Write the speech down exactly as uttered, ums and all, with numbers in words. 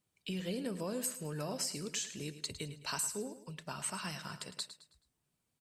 Irene Wolf-Molorciuc lebt in Passau und war verheiratet.